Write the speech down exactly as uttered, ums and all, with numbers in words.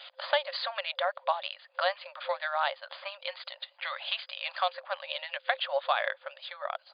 The sight of so many dark bodies glancing before their eyes at the same instant drew a hasty and consequently an ineffectual fire from the Hurons.